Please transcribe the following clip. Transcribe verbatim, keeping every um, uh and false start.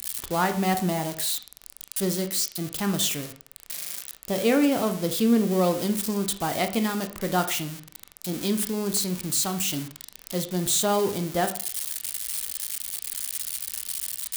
applied mathematics, physics, and chemistry. The area of the human world influenced by economic production and influencing consumption has been so in-depth